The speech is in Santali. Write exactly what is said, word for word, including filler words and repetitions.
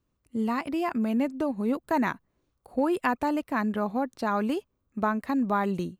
ᱞᱟᱡᱽ ᱨᱮᱭᱟᱜ ᱢᱮᱱᱮᱫ ᱫᱚ ᱦᱳᱭᱳᱜ ᱠᱟᱱᱟ ᱠᱷᱳᱭ ᱟᱛᱟ ᱞᱮᱠᱟᱱ ᱨᱚᱦᱚᱲ ᱪᱟᱣᱞᱮ ᱵᱟᱝᱠᱷᱟᱱ ᱵᱟᱨᱞᱤ ᱾